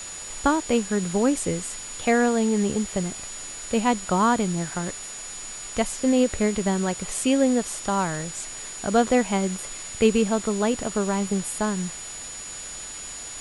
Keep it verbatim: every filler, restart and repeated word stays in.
thought they heard voices caroling in the infinite. They had God in their hearts. Destiny appeared to them like a ceiling of stars. Above their heads, they beheld the light of a rising sun.